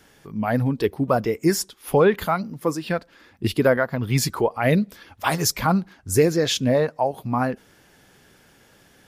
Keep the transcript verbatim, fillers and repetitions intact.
Mein Hund, der Kuba, der ist voll krankenversichert. Ich gehe da gar kein Risiko ein, weil es kann sehr, sehr schnell auch mal